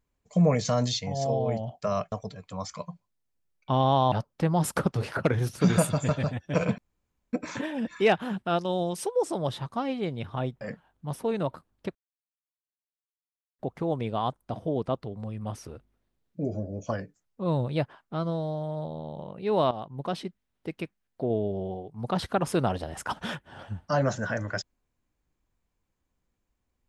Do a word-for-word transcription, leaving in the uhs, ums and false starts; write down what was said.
小森さん自身そういっあたことやってますか？あ、ああ、やってますかと聞かれるとですね。いや、あの、そもそも社会人に入っ、はい。まあそういうのはか結構興味があった方だと思います。おうほうほう、はい。うん、いや、あのー要は昔って結構、昔からそういうのあるじゃないですか。ありますね。はい、昔。